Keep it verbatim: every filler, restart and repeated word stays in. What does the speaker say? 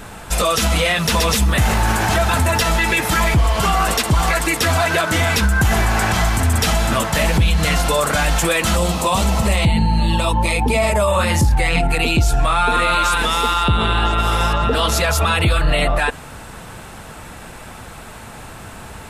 Estos tiempos me llévate de mí mi frame, que a ti te vaya bien. No termines borracho en un contén. Lo que quiero es que Christmas no seas marioneta.